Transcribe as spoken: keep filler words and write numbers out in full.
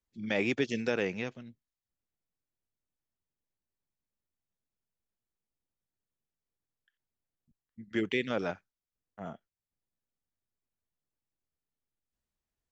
Maggi पे जिंदा रहेंगे अपन। ब्यूटेन वाला। हाँ।